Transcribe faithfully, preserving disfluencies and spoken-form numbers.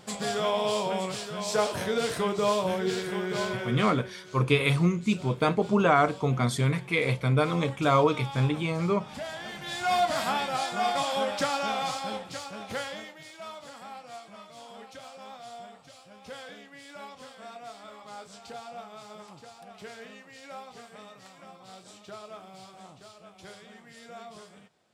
española, porque es un tipo tan popular con canciones que están dando en el clavo y que están leyendo.